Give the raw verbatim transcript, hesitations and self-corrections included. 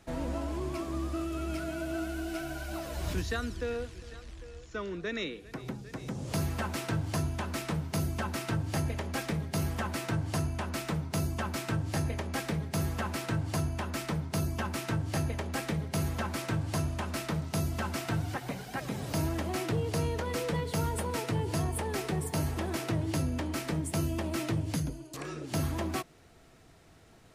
Sushant सौंदने.